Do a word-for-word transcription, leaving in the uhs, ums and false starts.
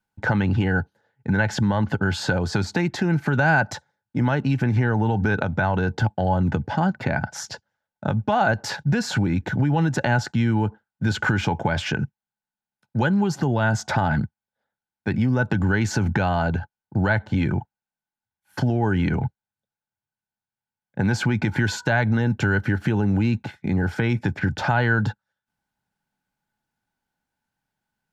coming here in the next month or so. So stay tuned for that. You might even hear a little bit about it on the podcast. Uh, but this week, we wanted to ask you this crucial question. When was the last time that you let the grace of God wreck you, floor you? And this week, if you're stagnant or if you're feeling weak in your faith, if you're tired,